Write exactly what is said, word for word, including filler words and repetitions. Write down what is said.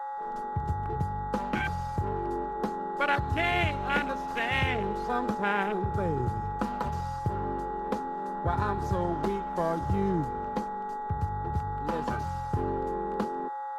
But I can't understand sometimes, baby, why I'm so weak for you. Listen.